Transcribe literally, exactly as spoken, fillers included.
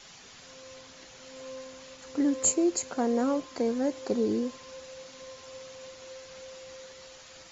включить канал тв три